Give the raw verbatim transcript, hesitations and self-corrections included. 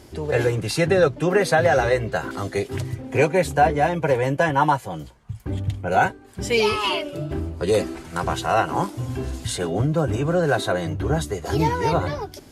El veintisiete de octubre sale a la venta, aunque creo que está ya en preventa en Amazon, ¿verdad? Sí. Oye, una pasada, ¿no? Segundo libro de las aventuras de Dan y Eva.